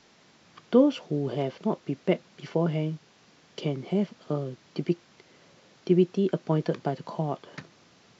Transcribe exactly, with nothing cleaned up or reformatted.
those who have not prepared beforehand can have a deputy appointed by the court